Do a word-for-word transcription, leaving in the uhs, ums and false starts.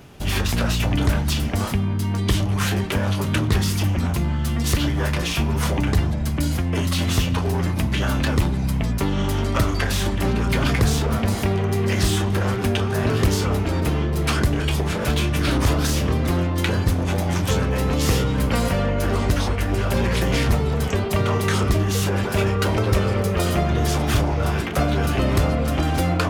Manifestation de l'intime qui nous fait perdre toute estime. Ce qu'il y a caché au fond de nous est-il si drôle ou bien tabou? Un cassoulet de Carcassonne, et soudain le tonnerre résonne. Prune trop verte du jour farci, quel mouvement vous amène ici? Le reproduit avec les joues, dans le creux des selles avec candeur. Les enfants n'arrêtent pas de rire,